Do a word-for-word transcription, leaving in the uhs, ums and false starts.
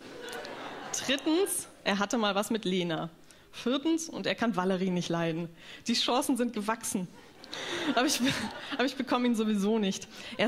Drittens, er hatte mal was mit Lena. Viertens, und er kann Valerie nicht leiden. Die Chancen sind gewachsen. Aber ich, aber ich bekomme ihn sowieso nicht. Er